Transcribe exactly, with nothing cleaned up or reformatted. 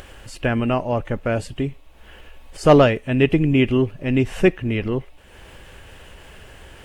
stamina or capacity. Salai, a knitting needle, any thick needle.